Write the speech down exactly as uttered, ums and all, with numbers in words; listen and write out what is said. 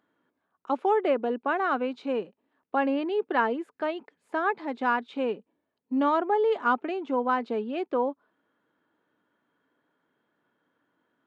Affordable પણ આવે છે પણ એની પ્રાઇસ કંઈક સાઠ હજાર છે. નોર્મલી આપણે જોવા જઈએ તો